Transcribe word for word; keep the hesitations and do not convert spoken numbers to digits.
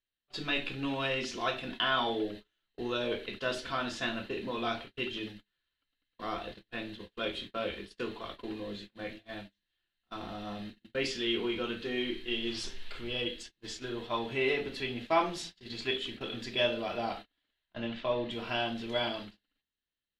to make a noise like an owl, although it does kind of sound a bit more like a pigeon. Right, it depends what floats your boat. It's still quite a cool noise you can make your hand. Um, basically, all you got to do is create this little hole here between your thumbs. You just literally put them together like that, and then fold your hands around.